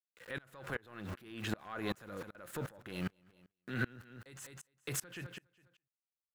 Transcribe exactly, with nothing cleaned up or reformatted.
N F L players don't engage the audience at a, at a football game. Mm-hmm. It's, it's, it's such a